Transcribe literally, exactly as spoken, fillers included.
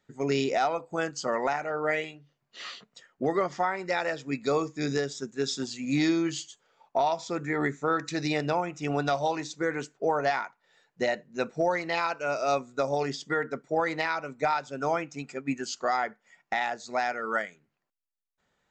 eloquence or latter rain. We're going to find out as we go through this that this is used also to refer to the anointing when the Holy Spirit is poured out. That the pouring out of the Holy Spirit, the pouring out of God's anointing can be described as latter rain.